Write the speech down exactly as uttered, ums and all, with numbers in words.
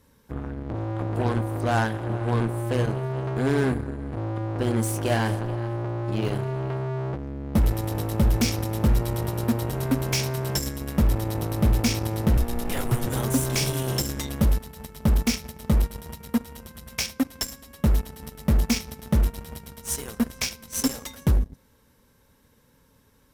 I wanna fly, I wanna feel, mm, up in the sky, yeah.